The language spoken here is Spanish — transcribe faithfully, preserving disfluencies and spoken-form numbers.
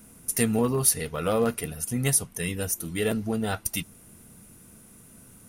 De este modo se evaluaba que las líneas obtenidas tuvieran buena aptitud.